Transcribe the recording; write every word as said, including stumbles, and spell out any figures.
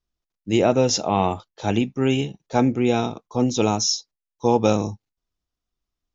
The others are Calibri, Cambria, Consolas, Corbel.